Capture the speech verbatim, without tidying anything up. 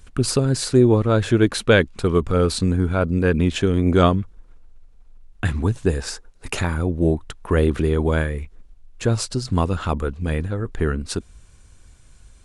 Precisely what I should expect of a person who hadn't any chewing gum. And with this, the cow walked gravely away, just as Mother Hubbard made her appearance at